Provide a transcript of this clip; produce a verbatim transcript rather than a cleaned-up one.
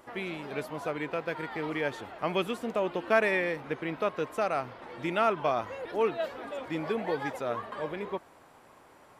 Responsabilitatea cred că e uriașă. Am văzut, sunt autocare de prin toată țara, din Alba, Olt, din Dâmbovița, au venit cu